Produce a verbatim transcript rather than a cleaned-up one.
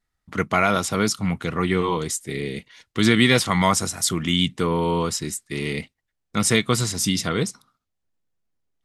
preparada, ¿sabes? Como que rollo, este, pues bebidas famosas, azulitos, este, no sé, cosas así, ¿sabes?